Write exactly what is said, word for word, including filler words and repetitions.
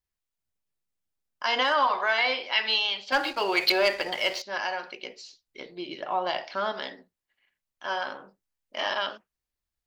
I know, right? I mean, some people would do it, but it's not, I don't think it's, it'd be all that common. Um, yeah.